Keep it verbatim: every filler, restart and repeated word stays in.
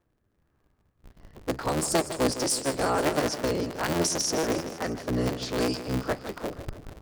The concept was disregarded as being unnecessary and financially impractical.